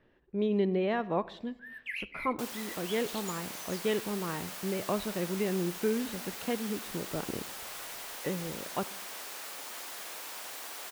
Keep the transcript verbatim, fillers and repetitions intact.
mine nære voksne, så kommer de og hjælper mig, og hjælper mig med også at regulere mine følelser, for det kan de helt små børn ikke. Øh, og